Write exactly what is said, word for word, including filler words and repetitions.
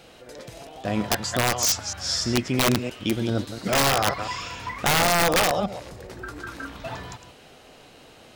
Dang, X-Nauts sneaking in, even in the... Ah, uh, well...